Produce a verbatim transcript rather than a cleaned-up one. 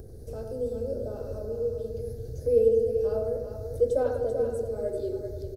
talking to you about how we will be creating the power, the draft that brings the power to you.